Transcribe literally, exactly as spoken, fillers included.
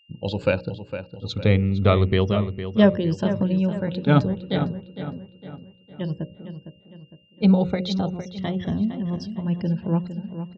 als offerte. Als offerte. Dat is meteen een duidelijk beeld. Duidelijk beeld ja, oké, okay, dat staat gewoon in je offerte. Ja, ja, ja, ja, ja, dat heb ik. In mijn offerte staat wat ze krijgen en wat ze van mij kunnen verwachten.